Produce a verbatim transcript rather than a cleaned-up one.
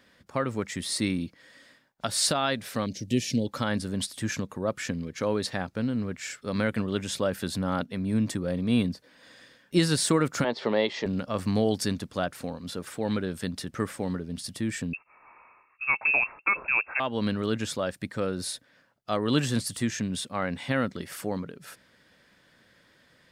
Part of what you see, aside from traditional kinds of institutional corruption, which always happen and which American religious life is not immune to by any means, is a sort of transformation of molds into platforms, of formative into performative institutions. Problem in religious life because uh, religious institutions are inherently formative.